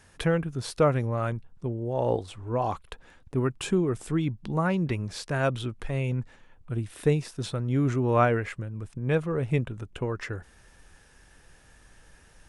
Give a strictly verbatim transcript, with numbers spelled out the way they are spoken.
turned to the starting line, the walls rocked. There were two or three blinding stabs of pain, but he faced this unusual Irishman with never a hint of the torture.